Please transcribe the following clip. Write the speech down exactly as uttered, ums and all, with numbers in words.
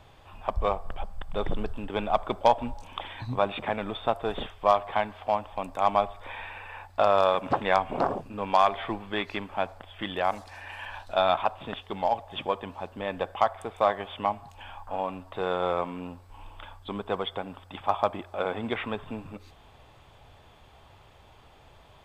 habe hab das mittendrin abgebrochen, mhm. weil ich keine Lust hatte. Ich war kein Freund von damals. Äh, ja, normal Schulweg eben halt viel lernen. Äh, hat es nicht gemocht. Ich wollte eben halt mehr in der Praxis, sage ich mal. Und ähm, somit habe ich dann die Fachabi äh, hingeschmissen.